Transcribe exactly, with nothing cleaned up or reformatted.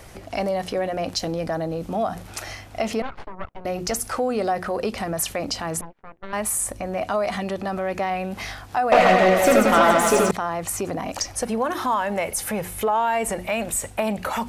And then if you're in a mansion, you're going to need more. If you're not sure what you need, just call your local EcoMist franchisee for advice, and their oh eight hundred number again, oh eight hundred, seven five seven five seven eight. So if you want a home that's free of flies and ants and cockroaches,